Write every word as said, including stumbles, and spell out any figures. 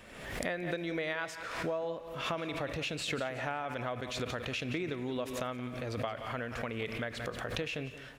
And then you may ask, well, how many partitions should I have and how big should the partition be? The rule of thumb is about one hundred twenty-eight megs per partition.